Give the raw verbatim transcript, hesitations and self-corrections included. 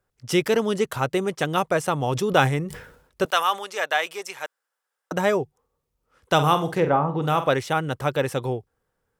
जेकर मुंहिंजे खाते में चङा पैसा मौजूद आहिनि, त तव्हां मुंहिंजी अदाइगीअ जी हद छो न वधायो? तव्हां मूंखे राहगुनाह परेशान नथा करे सघो।